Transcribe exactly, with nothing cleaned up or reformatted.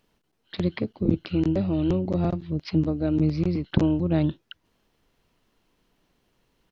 tureke kubitindaho nubwo havutse imbogamizi zitunguranye